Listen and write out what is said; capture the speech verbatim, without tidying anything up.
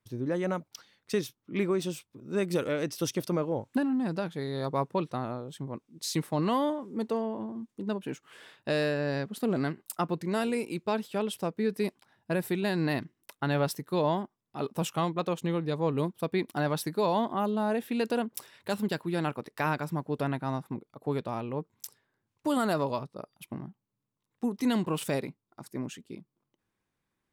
στη δουλειά για να, ξέρεις, λίγο ίσως, δεν ξέρω, έτσι το σκέφτομαι εγώ. Ναι, ναι, ναι, εντάξει, απόλυτα συμφωνώ. Συμφωνώ με, το, με την άποψή σου. Ε, πώς το λένε, από την άλλη υπάρχει κι άλλος που θα πει ότι, ρε φίλε, ναι, ανεβαστικό, θα σου κάνω πλάτα ο Συνήγορο Διαβόλου, που θα πει ανεβαστικό, αλλά ρε φίλε, τώρα κάθομαι και ακούω για ναρκωτικά, κάθομαι ακούω το ένα, κάθομαι ακούω για το άλλο. Πώς να ανέβω εγώ αυτά, ας πούμε. Που, τι να μου προσφέρει αυτή η μουσική.